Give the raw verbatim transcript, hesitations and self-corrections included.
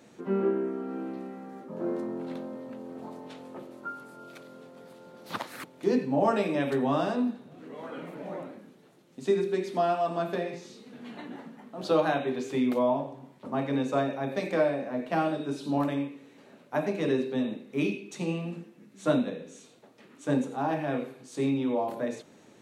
Good morning, everyone. Good morning. Good morning. You see this big smile on my face? I'm so happy to see you all. My goodness, I, I think I, I counted this morning. I think it has been eighteen Sundays since I have seen you all face.